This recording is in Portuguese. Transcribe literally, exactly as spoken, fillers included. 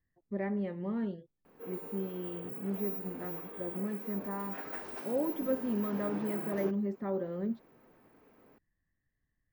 pra minha mãe, esse, no dia do- das, das mães, tentar, ou tipo assim, mandar o dinheiro pra ela ir no restaurante,